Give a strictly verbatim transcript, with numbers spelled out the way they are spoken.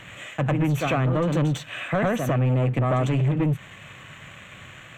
had been strangled and her semi-naked body had been